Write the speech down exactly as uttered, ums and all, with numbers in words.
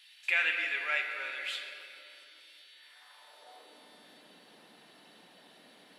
Gotta be the Wright brothers.